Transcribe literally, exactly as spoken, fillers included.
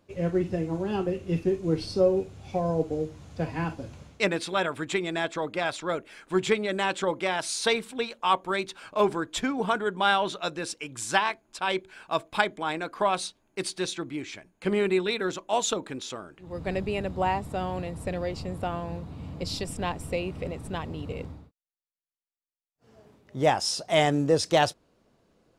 everything around it if it were so horrible to happen. In its letter, Virginia Natural Gas wrote, Virginia Natural Gas safely operates over two hundred miles of this exact type of pipeline across its distribution. Community leaders also concerned. We're going to be in a blast zone, incineration zone. It's just not safe and it's not needed. Yes, and this gas